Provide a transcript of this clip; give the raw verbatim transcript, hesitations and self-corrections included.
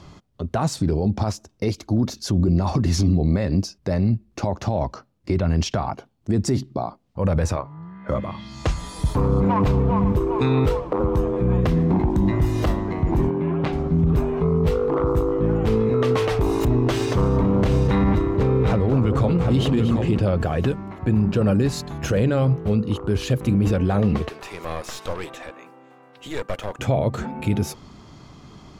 Und das wiederum passt echt gut zu genau diesem Moment, denn Talk Talk geht an den Start, wird sichtbar oder besser hörbar. Hallo und willkommen, ich bin Peter Geide, bin Journalist, Trainer und ich beschäftige mich seit langem mit dem Thema Storytelling. Hier bei Talk Talk geht es